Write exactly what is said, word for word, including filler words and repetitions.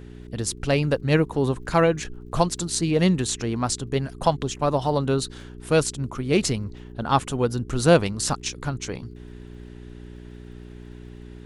It is plain that miracles of courage, constancy, and industry must have been accomplished by the Hollanders, first in creating and afterwards in preserving such a country.